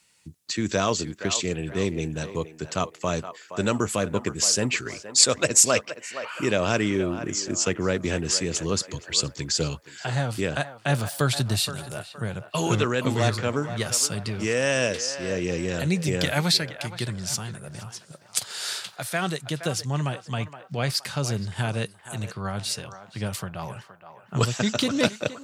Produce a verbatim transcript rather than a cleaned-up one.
two thousand, Christianity Today named that book the top five, the number five book of the century. So that's like, you know, how do you, it's, it's like right behind a C S Lewis book or something. So I have, yeah, I, I have a first edition of that. Read oh, the red and black cover? Yes, I do. Yes. Yeah, yeah, yeah. I need to yeah. get, I wish I could get him to sign it. That'd be awesome. I found it. Get this. One of my, my wife's cousin had it in a garage sale. I got it for a dollar. I was like, are you kidding me?